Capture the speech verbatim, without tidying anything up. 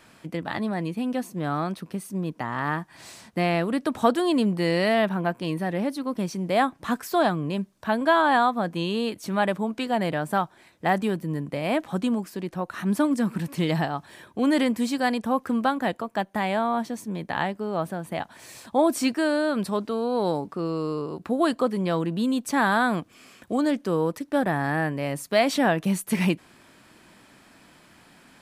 들 많이 많이 생겼으면 좋겠습니다. 네, 우리 또 버둥이님들 반갑게 인사를 해주고 계신데요. 박소영님 반가워요 버디. 주말에 봄비가 내려서 라디오 듣는데 버디 목소리 더 감성적으로 들려요. 오늘은 두 시간이 더 금방 갈 것 같아요 하셨습니다. 아이고 어서오세요. 어 지금 저도 그 보고 있거든요. 우리 미니창 오늘 또 특별한 네, 스페셜 게스트가 있